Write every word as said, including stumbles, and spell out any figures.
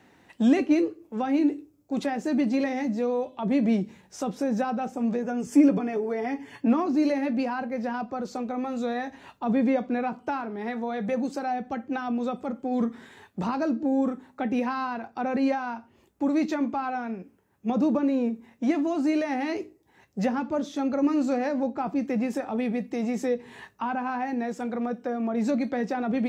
लेकिन वहीं कुछ ऐसे भी जिले हैं जो अभी भी सबसे ज़्यादा संवेदनशील बने हुए हैं। नौ जिले हैं बिहार के जहां पर संक्रमण जो है अभी भी अपने रफ्तार में है। वो है बेगूसराय, पटना, मुजफ्फरपुर, भागलपुर, कटिहार, अररिया, पूर्वी चंपारण, मधुबनी। ये वो ज़िले हैं जहां पर संक्रमण जो है वो काफ़ी तेज़ी से अभी भी तेज़ी से आ रहा है। नए संक्रमित मरीजों की पहचान अभी भी